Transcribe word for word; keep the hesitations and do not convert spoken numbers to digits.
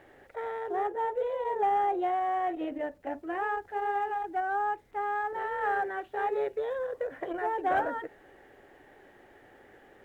Стала белая, лебедка плакала, достала наша лебедка.